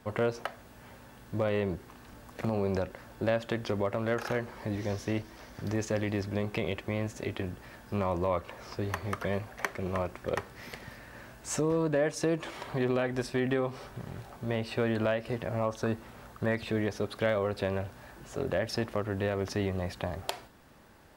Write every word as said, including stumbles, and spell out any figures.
motors by moving the left stick to the bottom left side. As you can see, this L E D is blinking, it means it is now locked, so you can cannot work. So that's it. If you like this video, make sure you like it, and also make sure you subscribe our channel. So that's it for today. I will see you next time.